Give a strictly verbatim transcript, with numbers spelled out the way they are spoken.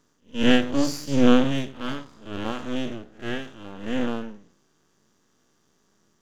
Il est aussi nommé peintre de Marie de Clèves en Hélonie.